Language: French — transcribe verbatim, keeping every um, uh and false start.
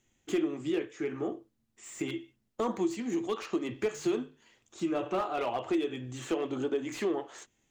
quelle on vit actuellement, c'est impossible. Je crois que je connais personne qui n'a pas... Alors après, il y a des différents degrés d'addiction, hein,